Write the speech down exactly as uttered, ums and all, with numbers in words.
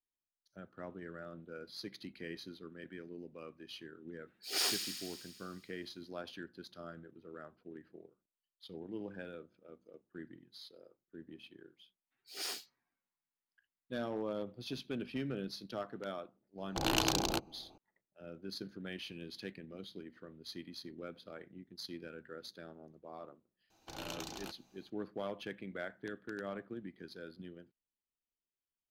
uh, probably around uh, sixty cases or maybe a little above this year. We have fifty-four confirmed cases. Last year at this time it was around forty-four. So we're a little ahead of, of, of previous, uh, previous years. Now uh, let's just spend a few minutes and talk about Lyme-like symptoms. Uh, this information is taken mostly from the C D C website. You can see that address down on the bottom. Uh, it's, it's worthwhile checking back there periodically because as new information